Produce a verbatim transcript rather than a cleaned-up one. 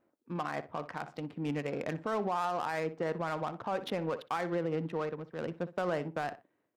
my podcasting community. And for a while I did one-on-one coaching, which I really enjoyed and was really fulfilling, but